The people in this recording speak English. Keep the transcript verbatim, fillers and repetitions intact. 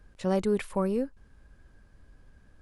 Shall I do it for you?